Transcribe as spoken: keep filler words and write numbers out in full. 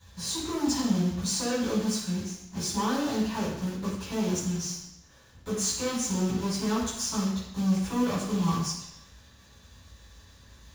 The superintendent preserved on his face the smile and character of carelessness, but scarcely was he out of sight when he threw off the mask.